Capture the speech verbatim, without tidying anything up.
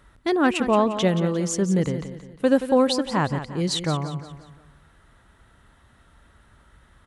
and Archibald generally submitted, for the force of habit is strong.